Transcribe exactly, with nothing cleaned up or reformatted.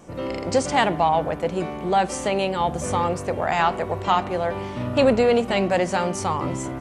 Just had a ball with it. He loved singing all the songs that were out, that were popular. He would do anything but his own songs.